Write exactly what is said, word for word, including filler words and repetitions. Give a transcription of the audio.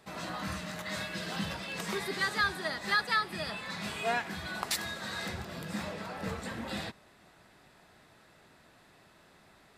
不是，不要这样子，不要这样子。来。